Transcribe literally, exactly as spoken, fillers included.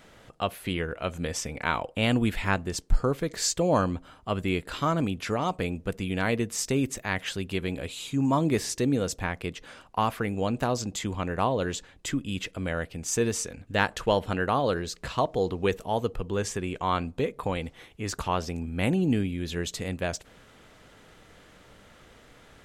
of fear of missing out. And we've had this perfect storm of the economy dropping, but the United States actually giving a humongous stimulus package offering one thousand two hundred dollars to each American citizen. That twelve hundred dollars, coupled with all the publicity on Bitcoin, is causing many new users to invest